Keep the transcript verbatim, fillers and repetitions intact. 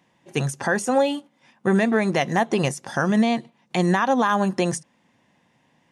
things personally, remembering that nothing is permanent, and not allowing things